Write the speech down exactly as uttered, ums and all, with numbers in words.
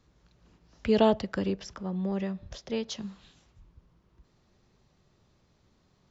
пираты карибского моря встреча